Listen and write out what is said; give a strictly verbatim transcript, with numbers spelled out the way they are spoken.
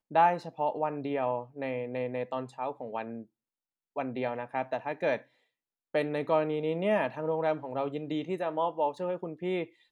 ได้เฉพาะวันเดียวในในในตอนเช้าของวันวันเดียวนะครับแต่ถ้าเกิดเป็นในกรณีนี้เนี่ยทางโรงแรมของเรายินดีที่จะมอบ voucher ให้คุณพี่